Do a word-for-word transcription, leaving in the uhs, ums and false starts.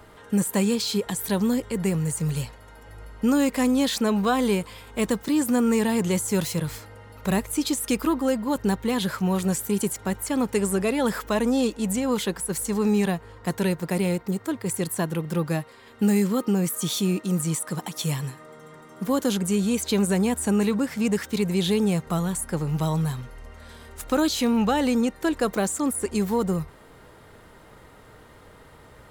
Настоящий островной Эдем на Земле. Ну и, конечно, Бали — это признанный рай для серферов. Практически круглый год на пляжах можно встретить подтянутых загорелых парней и девушек со всего мира, которые покоряют не только сердца друг друга, но и водную стихию Индийского океана. Вот уж где есть чем заняться на любых видах передвижения по ласковым волнам. Впрочем, Бали не только про солнце и воду.